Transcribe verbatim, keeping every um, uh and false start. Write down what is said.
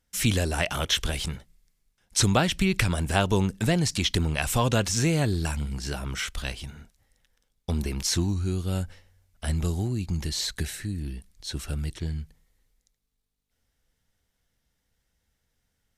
vielerlei Art sprechen. Zum Beispiel kann man Werbung, wenn es die Stimmung erfordert, sehr langsam sprechen, um dem Zuhörer ein beruhigendes Gefühl zu vermitteln.